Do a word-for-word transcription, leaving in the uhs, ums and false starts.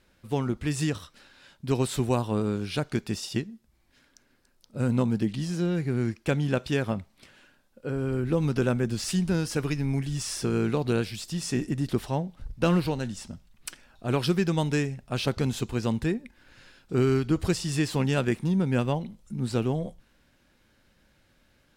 Nous avons le plaisir de recevoir euh, Jacques Tessier, un homme d'église, euh, Camille Lapierre, euh, l'homme de la médecine, Séverine Moulis, euh, l'ordre de la justice et Édith Lefranc dans le journalisme. Alors je vais demander à chacun de se présenter, euh, de préciser son lien avec Nîmes, mais avant, nous allons